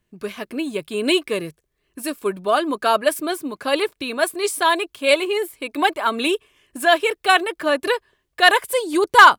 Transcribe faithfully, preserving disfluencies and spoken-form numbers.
بہٕ ہیٚکہٕ نہٕ یقینٕی کٔرتھ ز فٹ بال مقابلس منٛز مخٲلف ٹیمس نش سانہ کھیلِ ہٕنٛز حکمت عملی ظٲہر کرنہٕ خٲطرٕ کریکھ ژٕ یوٗتاہ۔